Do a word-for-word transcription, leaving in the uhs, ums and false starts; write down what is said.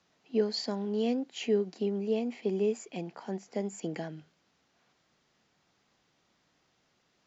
Yeo Song Nian Chew Ghim Lian Phyllis and Constance Singam